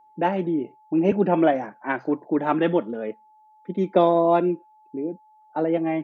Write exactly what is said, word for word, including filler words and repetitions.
ได้ดิมึงให้กูทำอะไรอะอากูกูทำได้หมดเลยพิธีกรหรืออะไรยังไง